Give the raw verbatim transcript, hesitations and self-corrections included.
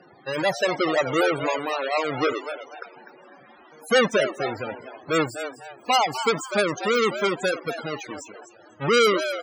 And that's something that blows my mind. I don't get it. Fintech, for example. There's five, six, ten, twenty fintech per country. We